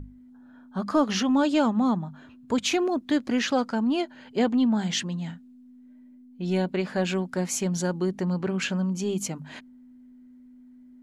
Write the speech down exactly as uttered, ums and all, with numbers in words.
«А как же моя мама? Почему ты пришла ко мне и обнимаешь меня?» «Я прихожу ко всем забытым и брошенным детям,